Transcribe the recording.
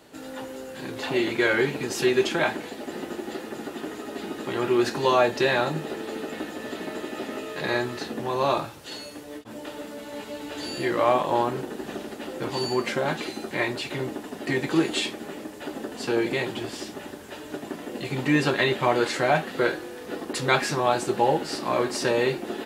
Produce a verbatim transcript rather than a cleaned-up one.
And here you go, you can see the track. What you want to do is glide down, and voila. You are on the hoverboard track and you can do the glitch. So again, just you can do this on any part of the track, but to maximize the bolts, I would say